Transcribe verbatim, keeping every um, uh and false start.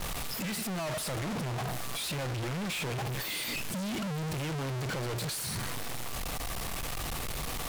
Истина абсолютна, всеобъемлющая и не требует доказательств.